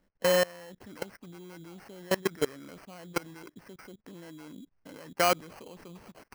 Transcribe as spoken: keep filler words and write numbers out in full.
Eee, tüm eski dinlediğin şeyleri de göremiyorsun. Her belli sık sık dinlediğin, evet, radyosu, olsa busu